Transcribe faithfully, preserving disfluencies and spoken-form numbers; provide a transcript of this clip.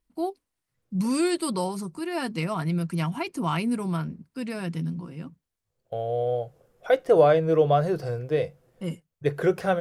고 물도 넣어서 끓여야 돼요? 아니면 그냥 화이트 와인으로만 끓여야 되는 거예요? 어, 화이트 와인으로만 해도 되는데, 네. 근데 그렇게 하면